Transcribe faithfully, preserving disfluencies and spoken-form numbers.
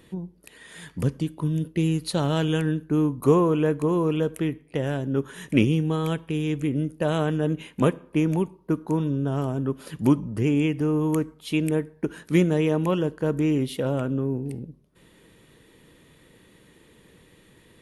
బతికుంటే చాలంటూ గోల గోల పెట్టాను, నీ మాటే వింటానని మట్టి ముట్టుకున్నాను, బుద్ధేదో వచ్చినట్టు వినయమొలక బేశాను.